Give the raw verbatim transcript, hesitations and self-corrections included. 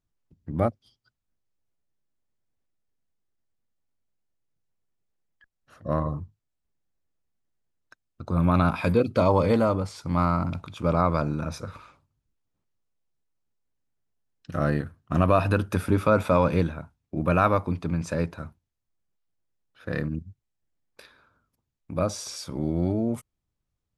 بس اه، كنا ما انا حضرت اوائلها بس ما كنتش بلعبها للاسف. ايوه انا بقى حضرت فري فاير في اوائلها وبلعبها كنت من ساعتها. فاهمني؟ بس و